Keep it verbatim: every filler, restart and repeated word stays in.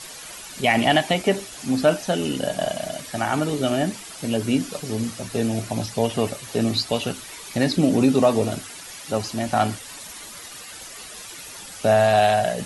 يعني انا فاكر مسلسل آه، كان عمله زمان، كان لذيذ، اظن في ألفين وخمستاشر ألفين وستاشر، كان اسمه اريد رجلا، لو سمعت عنه. ف